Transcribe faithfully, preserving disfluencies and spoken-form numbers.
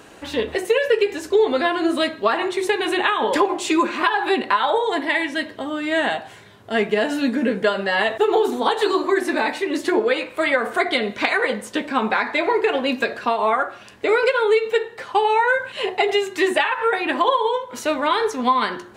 As soon as they get to school, McGonagall's like, why didn't you send us an owl? Don't you have an owl? And Harry's like, oh yeah, I guess we could have done that. The most logical course of action is to wait for your frickin' parents to come back. They weren't gonna leave the car. They weren't gonna leave the car and just disapparate home. So Ron's wand